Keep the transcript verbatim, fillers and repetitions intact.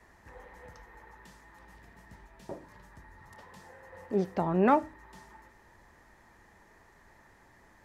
il tonno,